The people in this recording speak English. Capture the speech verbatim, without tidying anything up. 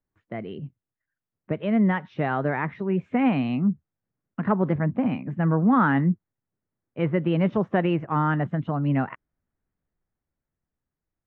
study. But in a nutshell, they're actually saying a couple different things. Number one is that the initial studies on essential amino